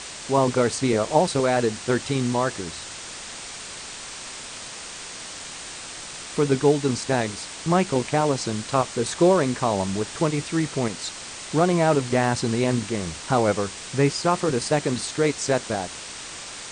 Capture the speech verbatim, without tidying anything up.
while Garcia also added thirteen markers. For the Golden Stags, Michael Callison topped the scoring column with twenty-three points. Running out of gas in the endgame, however, they suffered a second straight setback.